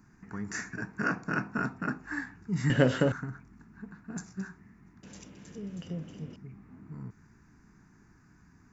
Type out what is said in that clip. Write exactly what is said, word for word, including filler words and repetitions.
point. Yeah. Okay, okay, okay.